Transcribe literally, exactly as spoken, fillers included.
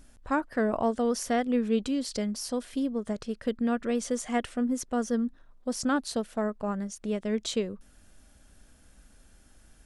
Parker, although sadly reduced and so feeble that he could not raise his head from his bosom, was not so far gone as the other two.